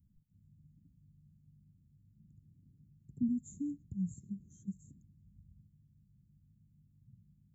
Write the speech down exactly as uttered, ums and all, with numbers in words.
включи послушать